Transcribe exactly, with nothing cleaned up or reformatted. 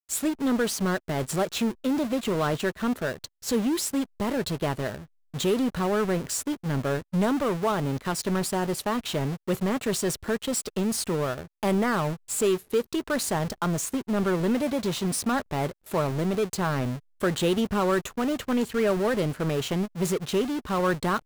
Sleep Number smart beds let you individualize your comfort, so you sleep better together. J D Power ranks Sleep Number number one in customer satisfaction with mattresses purchased in-store. And now, save fifty percent on the Sleep Number limited edition smart bed for a limited time. For J D Power twenty twenty-three award information, visit j d power dot